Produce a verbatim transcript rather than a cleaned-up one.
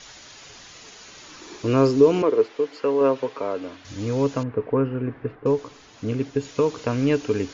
У нас дома растут целые авокадо. У него там такой же лепесток. Не лепесток, там нету лепестка.